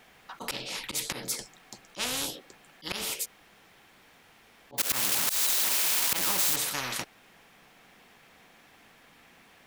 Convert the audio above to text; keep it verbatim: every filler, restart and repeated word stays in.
Oké, okay, dus punten. E ligt op vijf. En als we dus vragen